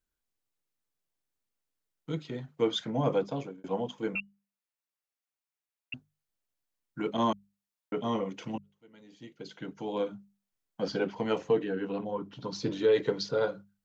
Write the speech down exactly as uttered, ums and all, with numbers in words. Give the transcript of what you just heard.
OK. Ouais, parce que moi, Avatar, j'avais vraiment trouvé le un le un, heu, tout le monde l'a trouvé magnifique parce que pour, heu, bah, c'est la première fois qu'il y avait vraiment, heu, tout en C G I comme ça.